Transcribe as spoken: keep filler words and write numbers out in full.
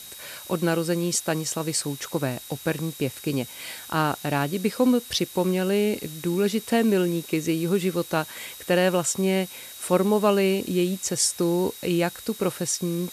od narození Stanislavy Součkové, operní pěvkyně. A rádi bychom připomněli důležité milníky z jejího života, které vlastně formovaly její cestu, jak tu profesní,